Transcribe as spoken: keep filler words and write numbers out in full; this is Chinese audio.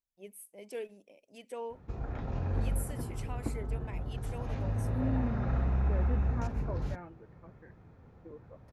一次，就是一一周一次去超市就买一周的东西回来。对，就 Costco 这样子超市，比如说。